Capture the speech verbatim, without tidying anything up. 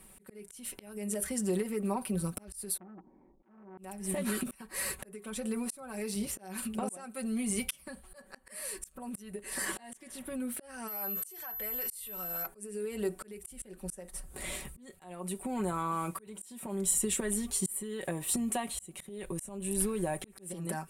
collectif et organisatrice de l'événement qui nous en parle ce soir. Salut. T'as déclenché de l'émotion à la régie, ça a lancé oh ouais. un peu de musique. Splendide. Est-ce que tu peux nous faire un petit rappel sur euh, Osezoé, le collectif et le concept ? Oui, alors du coup on est un collectif en mixité choisie qui s'est euh, Finta, qui s'est créé au sein du zoo il y a quelques Finta. années.